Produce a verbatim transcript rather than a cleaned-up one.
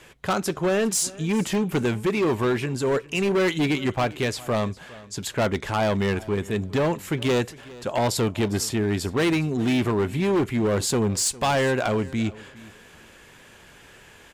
Consequence, YouTube for the video versions, or anywhere you get your podcast from. Subscribe to Kyle Meredith with, and don't forget to also give the series a rating, leave a review if you are so inspired. I would be